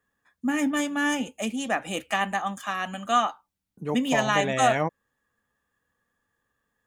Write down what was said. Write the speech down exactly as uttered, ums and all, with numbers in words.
ไม่ ๆ ๆ ไอ้ที่แบบเหตุการณ์ดาวอังคารมันก็ ยไกม่มีอะไร มันก็ ของไปแล้ว